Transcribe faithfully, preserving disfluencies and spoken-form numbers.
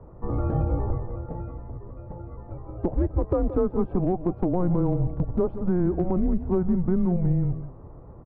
תוכנית מאתיים תשע עשרה של רוק בצהריים היום תוקדש לאומנים ישראלים בינלאומיים